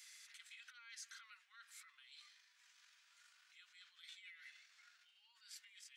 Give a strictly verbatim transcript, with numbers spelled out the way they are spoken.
If you guys come and work for me, you'll be able to hear all this music